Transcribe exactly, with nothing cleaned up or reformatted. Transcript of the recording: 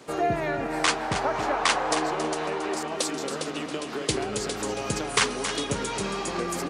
Touchdown. So, this offseason, you've known Greg Madison for a long time and worked with him.